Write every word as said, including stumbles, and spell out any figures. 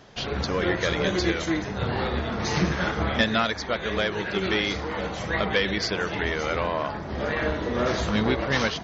To what you're getting into, and not expect a label to be a babysitter for you at all. I mean, we pretty much